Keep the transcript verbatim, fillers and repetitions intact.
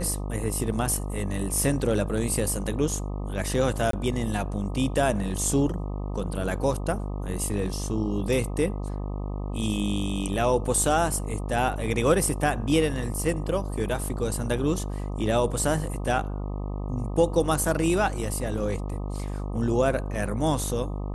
es decir, más en el centro de la provincia de Santa Cruz. Gallegos está bien en la puntita, en el sur, contra la costa, es decir, el sudeste. Y Lago Posadas está, Gregores está bien en el centro geográfico de Santa Cruz, y Lago Posadas está un poco más arriba y hacia el oeste. Un lugar hermoso,